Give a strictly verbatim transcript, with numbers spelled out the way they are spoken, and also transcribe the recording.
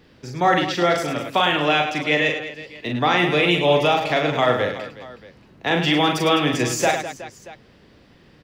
As Marty Truex on the final lap to get it, and Ryan Blaney holds off Kevin Harvick. M G one twenty-one wins his second.